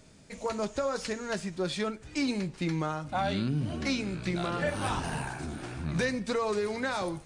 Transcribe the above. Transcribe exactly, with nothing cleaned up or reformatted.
Cuando estabas en una situación íntima, Ay. íntima, dentro de un auto,